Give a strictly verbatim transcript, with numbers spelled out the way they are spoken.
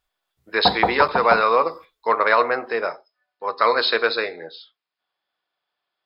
Descrivia el treballador com realment era, portant les seves eines.